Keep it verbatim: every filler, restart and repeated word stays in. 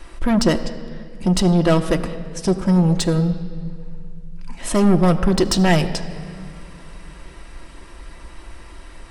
Print it, continued Elphick, still clinging to him. Say we won't print it tonight.